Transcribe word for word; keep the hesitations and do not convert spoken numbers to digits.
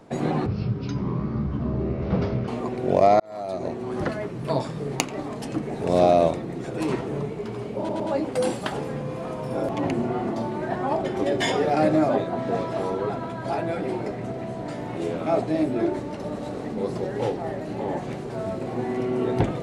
Wow. Oh. Wow. Yeah, I know. I know you would. How's Dan doing?